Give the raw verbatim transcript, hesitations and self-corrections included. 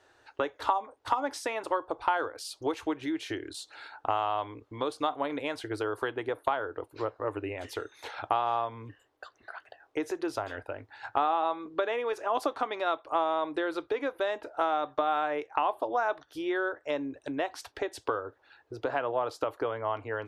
Like com Comic Sans or Papyrus, which would you choose? Um, most not wanting to answer because they're afraid they get fired over the answer. Um, It's a designer thing. Um, but anyways, also coming up, um, there's a big event uh, by Alpha Lab Gear and Next Pittsburgh. Has had a lot of stuff going on here in